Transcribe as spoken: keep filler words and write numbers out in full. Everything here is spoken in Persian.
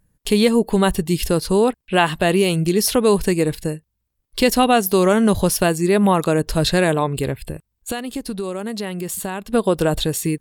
که یه حکومت دیکتاتور رهبری انگلیس رو به عهده گرفته. کتاب از دوران نخست وزیری مارگارت تاچر الهام گرفته. زنی که تو دوران جنگ سرد به قدرت رسید